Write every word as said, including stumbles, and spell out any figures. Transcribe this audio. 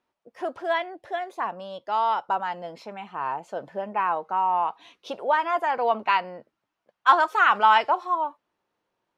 คือเพื่อนเพื่อนสามีก็ประมาณหนึ่งใช่ไหมคะ ส่วนเพื่อนเราก็คิดว่าน่าจะรวมกัน เอาสัก สามร้อย ก็พอ